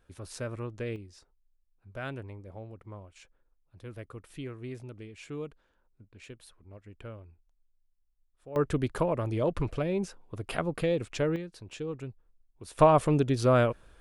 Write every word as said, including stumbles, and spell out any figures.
for several days, abandoning the homeward march until they could feel reasonably assured that the ships would not return. For to be caught on the open plains with a cavalcade of chariots and children was far from the desire